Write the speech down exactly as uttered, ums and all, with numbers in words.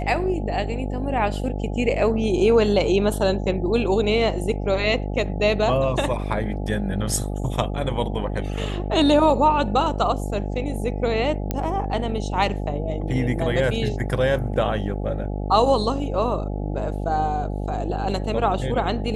قوي ده اغاني تامر عاشور كتير قوي. ايه ولا ايه مثلا كان بيقول اغنيه ذكريات كدابه. اه صح، هاي بتجنن بصراحة. انا برضو بحبها. اللي هو بقعد بقى اتاثر فين الذكريات بقى، انا مش عارفه في يعني ما ما ذكريات، في فيش. ذكريات بدي اعيط انا. اه والله اه ب- ف... فلا انا تامر طب عاشور حلو. عندي